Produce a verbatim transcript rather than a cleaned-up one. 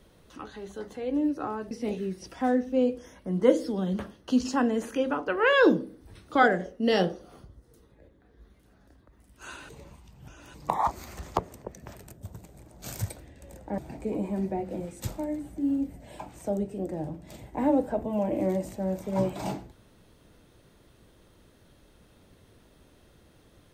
Okay, so Tayden's all he said he's perfect, and this one keeps trying to escape out the room. Carter, no. All right, getting him back in his car seat so we can go. I have a couple more errands to run today.